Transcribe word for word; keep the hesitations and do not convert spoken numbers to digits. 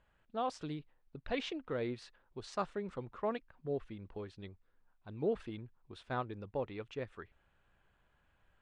Lastly, the patient Graves was suffering from chronic morphine poisoning, and morphine was found in the body of Jeffrey.